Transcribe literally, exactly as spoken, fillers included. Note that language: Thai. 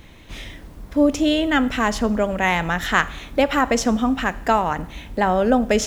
ผู้ที่นำพาชมโรงแรมอะค่ะได้พาไปชมห้องพักก่อนแล้วลงไป